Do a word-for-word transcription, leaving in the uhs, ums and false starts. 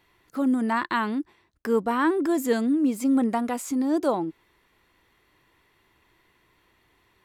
खौ नुना आं गोबां गोजों मिजिं मोनदांगासिनो दं।